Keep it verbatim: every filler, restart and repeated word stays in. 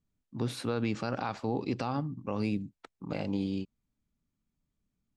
بص بقى، بيفرقع في بقي طعم رهيب يعني.